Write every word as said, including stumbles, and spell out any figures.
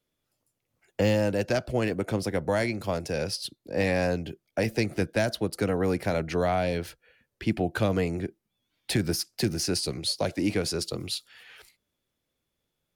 And at that point, it becomes like a bragging contest. And I think that that's what's going to really kind of drive people coming to the, to the systems, like the ecosystems.